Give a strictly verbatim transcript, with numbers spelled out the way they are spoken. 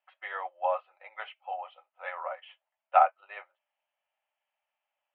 Shakespeare was an English poet and playwright that lived